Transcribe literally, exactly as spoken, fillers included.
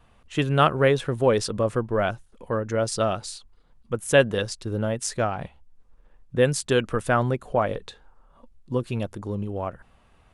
She did not raise her voice above her breath or address us, but said this to the night sky, then stood profoundly quiet, looking at the gloomy water.